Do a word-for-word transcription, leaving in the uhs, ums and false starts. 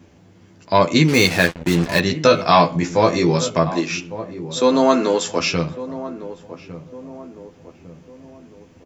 Or it may have been edited out before it was published, so no one knows for sure.